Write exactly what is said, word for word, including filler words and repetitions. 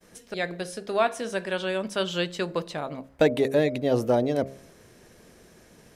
To jakby sytuacja zagrażająca życiu bocianów. P G E Gniazdanie na